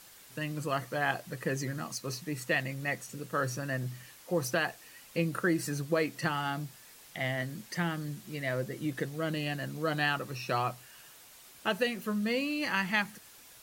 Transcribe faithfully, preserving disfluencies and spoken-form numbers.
things like that, because you're not supposed to be standing next to the person. And of course that increases wait time and time, you know, that you can run in and run out of a shop. I think for me, I have to